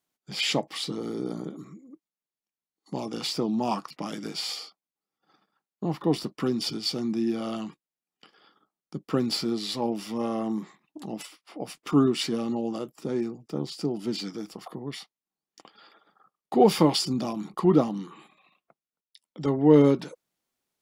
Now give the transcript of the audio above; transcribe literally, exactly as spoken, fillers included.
shops uh, while they're still marked by this. And of course, the princes and the uh, the princes of um, of of Prussia and all that, they they'll still visit it, of course. Kurfürstendamm, Kudamm. The word